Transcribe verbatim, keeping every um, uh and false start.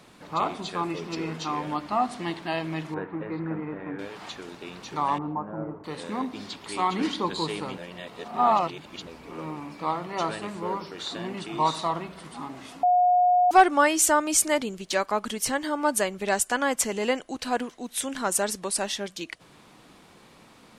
Ցուցանիշների հետ համեմատած, մենք նաև մեր գործընկերների հետ համեմատում ենք տեսնում, քսանհինգ տոկոսը կարելի է ասել, որ նույնիսկ բացառիկ ցուցանիշ է։ Մայիս ամիսներին վիճակագրության համաձայն Վրաստան այցելել են ութ հարյուր ութսուն հազար զբոսաշրջիկ։